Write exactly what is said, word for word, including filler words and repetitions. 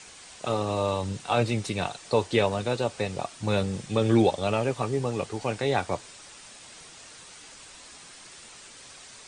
เอ่อเอาจริงๆอ่ะโตเกียวมันก็จะเป็นแบบเมืองเมืองหลวงอะเนาะด้วยความที่เมืองหลวงทุกคนก็อยากแบบ